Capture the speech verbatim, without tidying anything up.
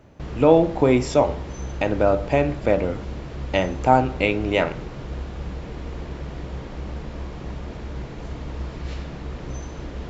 Low Kway Song, Annabel Pennefather, and Tan Eng Liang.